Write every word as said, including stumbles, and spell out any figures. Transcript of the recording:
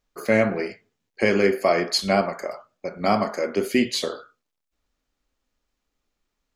family, Pele fights Namaka, but Namaka defeats her.